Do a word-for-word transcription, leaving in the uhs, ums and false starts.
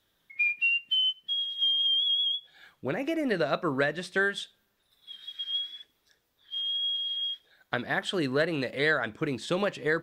When I get into the upper registers, I'm actually letting the air, I'm putting so much air